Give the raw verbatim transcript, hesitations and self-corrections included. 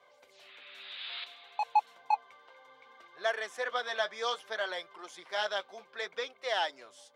La Reserva de la Biosfera La Encrucijada cumple veinte años.